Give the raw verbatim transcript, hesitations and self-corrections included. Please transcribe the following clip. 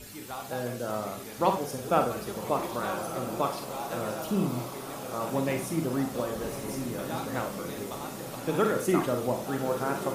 and uh, ruffle some feathers with the Bucks brass and the Bucks uh, team uh, when they see the replay of this and see uh, Mister Halliburton. Because they're going to see each other, what, three more times?